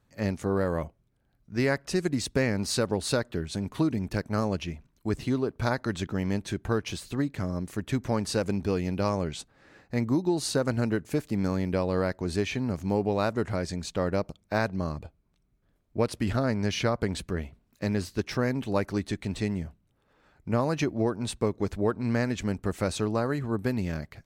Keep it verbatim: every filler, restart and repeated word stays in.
and Ferrero. The activity spans several sectors, including technology, with Hewlett-Packard's agreement to purchase three com for two point seven billion dollars, and Google's seven hundred fifty million dollars acquisition of mobile advertising startup AdMob. What's behind this shopping spree, and is the trend likely to continue? Knowledge at Wharton spoke with Wharton management professor Larry Rabiniak